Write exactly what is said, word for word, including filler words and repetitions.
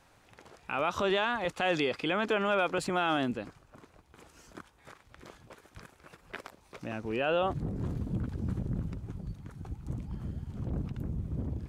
Abajo ya está el diez, kilómetro nueve aproximadamente. Venga, cuidado.